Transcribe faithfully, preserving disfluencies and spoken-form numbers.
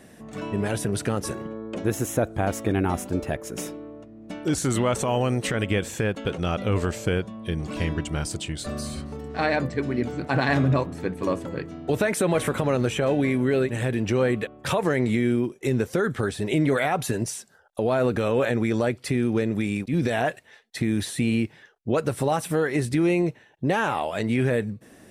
in Madison, Wisconsin. This is Seth Paskin in Austin, Texas. This is Wes Allen, trying to get fit but not overfit in Cambridge, Massachusetts. I am Tim Williamson, and I am an Oxford philosophy. Well, thanks so much for coming on the show. We really had enjoyed covering you in the third person in your absence a while ago, and we like to, when we do that, to see what the philosopher is doing now. And you had